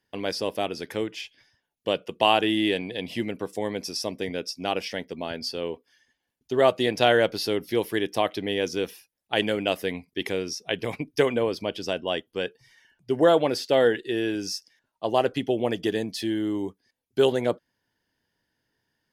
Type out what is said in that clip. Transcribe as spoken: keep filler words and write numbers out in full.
myself out as a coach, but the body and, and human performance is something that's not a strength of mine. So throughout the entire episode, feel free to talk to me as if I know nothing, because I don't don't know as much as I'd like. But the where I want to start is a lot of people want to get into building up